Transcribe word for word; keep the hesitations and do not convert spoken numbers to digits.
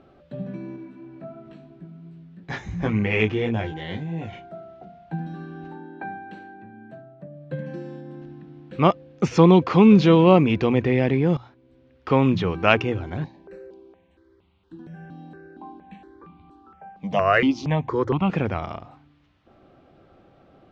めげないね。ま、その根性は認めてやるよ。根性だけはな。大事なことだからだ。